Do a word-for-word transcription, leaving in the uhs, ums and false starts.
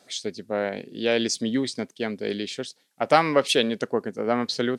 что типа я или смеюсь над кем-то, или еще что-то. А там вообще не такой контент, там абсолютно